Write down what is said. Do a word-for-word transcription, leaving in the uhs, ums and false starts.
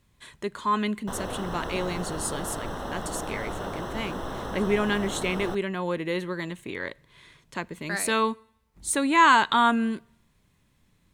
The common conception about aliens is just like, that's a scary fucking thing. Like, we don't understand it. We don't know what it is. We're going to fear it type of thing. Right. So, so yeah, um,